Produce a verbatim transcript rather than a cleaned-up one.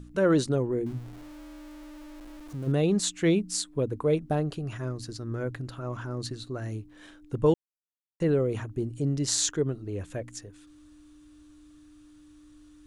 there is no room. On the main streets, where the great banking houses and mercantile houses lay, the Bolshevik artillery had been indiscriminately effective.